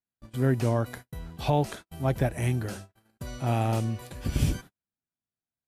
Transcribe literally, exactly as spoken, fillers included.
It's very dark. Hulk, like that anger. Um,